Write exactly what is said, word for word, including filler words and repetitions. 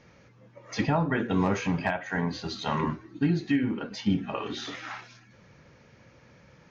To calibrate the motion capturing system, please do a T-pose.